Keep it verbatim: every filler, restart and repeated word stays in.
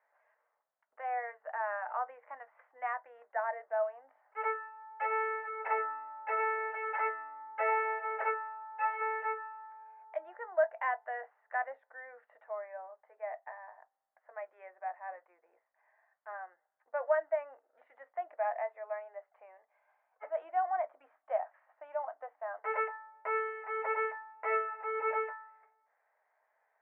There's uh, all these kind of snappy dotted bowings. And you can look at the Scottish Groove tutorial to get uh, some ideas about how to do these. Um, but one thing you should just think about as you're learning this tune is that you don't want it to be stiff. So you don't want this sound.